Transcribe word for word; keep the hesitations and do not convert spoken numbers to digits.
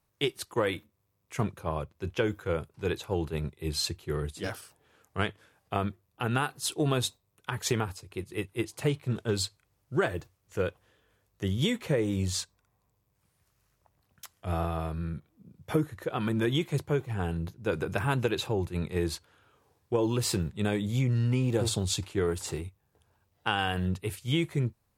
its great trump card, the joker that it's holding, is security. Yes. Right? Um, and that's almost axiomatic. It, it, it's taken as read that the U K's um, poker, I mean, the U K's poker hand, the, the, the hand that it's holding is, well, listen, you know, you need us on security. And if you can